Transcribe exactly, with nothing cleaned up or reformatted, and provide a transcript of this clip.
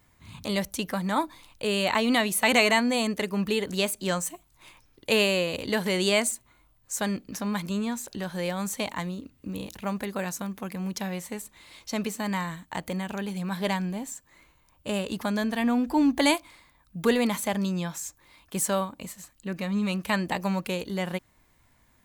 en los chicos, ¿no? Eh, hay una bisagra grande entre cumplir diez y once. Eh, los de diez son, son más niños, los de once a mí me rompe el corazón porque muchas veces ya empiezan a, a tener roles de más grandes eh, y cuando entran a un cumple vuelven a ser niños, que eso, eso es lo que a mí me encanta, como que le re-